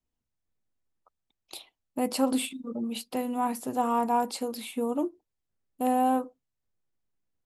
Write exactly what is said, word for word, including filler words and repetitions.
Ve çalışıyorum işte üniversitede hala çalışıyorum. Ee,